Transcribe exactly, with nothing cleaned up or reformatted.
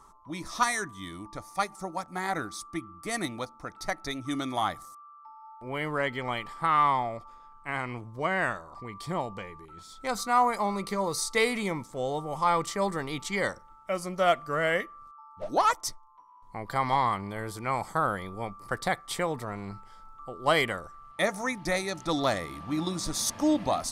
We hired you to fight for what matters, beginning with protecting human life. We regulate how and where we kill babies. Yes, now we only kill a stadium full of Ohio children each year. Isn't that great? What? Oh, come on, there's no hurry. We'll protect children later. Every day of delay, we lose a school bus